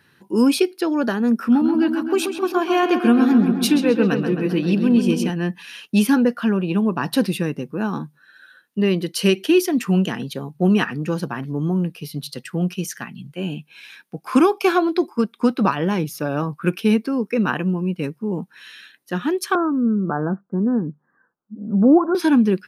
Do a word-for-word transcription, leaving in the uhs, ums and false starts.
의식적으로 '나는 그 몸무게를 갖고 싶어서 해야 돼.' 그러면 한 육칠백 을 만들기 위해서 이분이 제시하는 이삼백 칼로리 이런 걸 맞춰 드셔야 되고요. 근데 인제 제 케이스는 좋은 게 아니죠. 몸이 안 좋아서 많이 못 먹는 케이스는 진짜 좋은 케이스가 아닌데 뭐 그렇게 하면 또 그것 그것도 말라 있어요. 그렇게 해도 꽤 마른 몸이 되고 진짜 한참 말랐을 때는 모든 사람들이 그